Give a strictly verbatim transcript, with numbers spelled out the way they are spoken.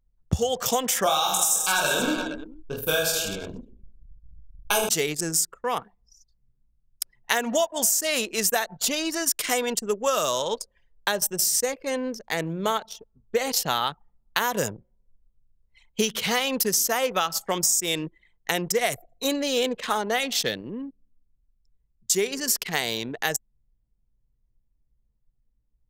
Paul contrasts Adam, the first human, and Jesus Christ. And what we'll see is that Jesus came into the world as the second and much better Adam. He came to save us from sin and death. In the incarnation, Jesus came as